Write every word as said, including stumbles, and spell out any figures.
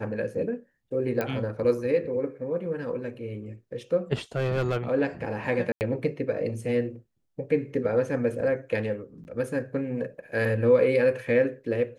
تعمل اسئله، تقول لي لا مم. انا خلاص زهقت واقول حواري وانا هقول لك ايه هي. قشطه. قشطة، يلا بينا. اقول لك على حاجه تانية، ممكن تبقى انسان، ممكن تبقى مثلا بسالك يعني مثلا تكون آه، اللي هو ايه، انا تخيلت لعبت